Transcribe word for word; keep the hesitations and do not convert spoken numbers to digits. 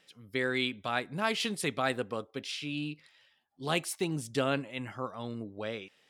very by, no, I shouldn't say by the book, but she likes things done in her own way.